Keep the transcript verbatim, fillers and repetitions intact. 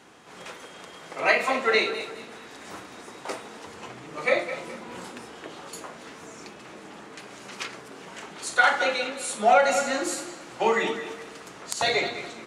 right from today. Okay? Start taking small decisions boldly. Second,